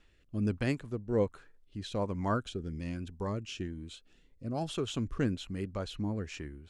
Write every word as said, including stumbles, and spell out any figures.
On the bank of the brook he saw the marks of the man's broad shoes, and also some prints made by smaller shoes.